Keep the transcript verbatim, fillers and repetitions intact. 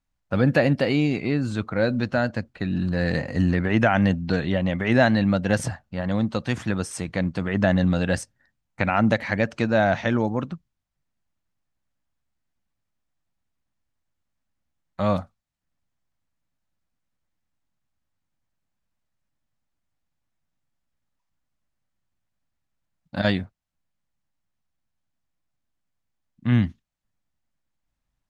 طب انت انت ايه ايه الذكريات بتاعتك ال- اللي بعيدة عن الد... يعني بعيدة عن المدرسة، يعني وانت طفل بس كانت بعيدة عن المدرسة، كان عندك حاجات كده حلوة برضو؟ اه. ايوه. امم.